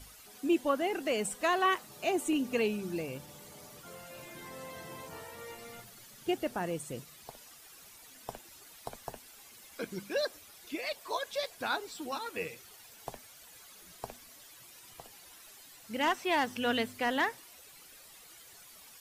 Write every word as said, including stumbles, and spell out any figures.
Mi poder de escala es increíble. ¿Qué te parece? ¡Qué coche tan suave! Gracias, Lola Escala.